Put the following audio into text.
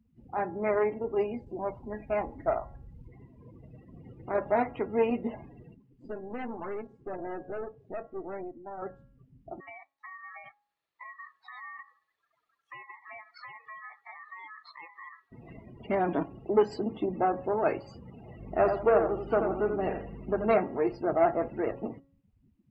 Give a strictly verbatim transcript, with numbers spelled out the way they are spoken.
I'm Mary Louise Mortimer Hancock. I'd like to read some memories that I wrote February and March of and listen to my voice, as well as some of the, me- the memories that I have written.